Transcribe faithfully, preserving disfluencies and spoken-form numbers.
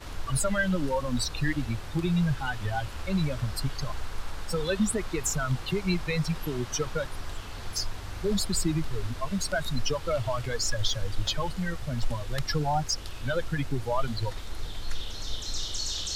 I'm somewhere in the world on a security gig putting in the hard yard, ending up on TikTok. So legends that get some keep me venting for Jocko. More specifically, I've been smashing the Jocko Hydrate sachets, which helps me replenish my electrolytes and other critical vitamins.